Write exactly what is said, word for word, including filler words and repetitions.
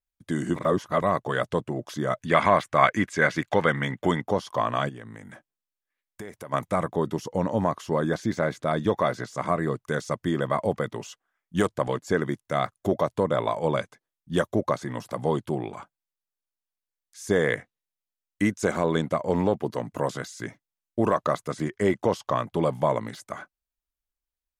Täytyy hyväyskä raakoja totuuksia ja haastaa itseäsi kovemmin kuin koskaan aiemmin. Tehtävän tarkoitus on omaksua ja sisäistää jokaisessa harjoitteessa piilevä opetus, jotta voit selvittää, kuka todella olet ja kuka sinusta voi tulla. C. Itsehallinta on loputon prosessi. Urakastasi ei koskaan tule valmista.